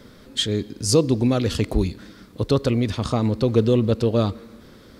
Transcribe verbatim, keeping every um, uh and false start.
שזו דוגמה לחיקוי. אותו תלמיד חכם, אותו גדול בתורה,